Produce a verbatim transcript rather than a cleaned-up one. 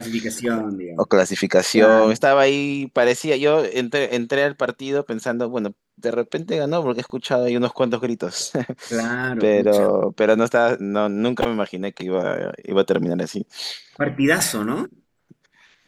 clasificación, digamos. O clasificación. Claro. Estaba ahí, parecía, yo entré, entré al partido pensando, bueno, de repente ganó porque he escuchado ahí unos cuantos gritos. Claro, pucha. Pero, pero no estaba, no, nunca me imaginé que iba, iba a terminar así. Partidazo, ¿no?